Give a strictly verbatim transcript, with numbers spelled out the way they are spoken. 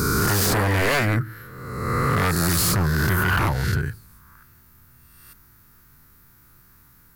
Difficulty.